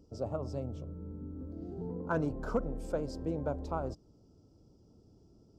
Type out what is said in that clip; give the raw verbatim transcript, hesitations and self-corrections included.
as a Hell's Angel, and he couldn't face being baptized.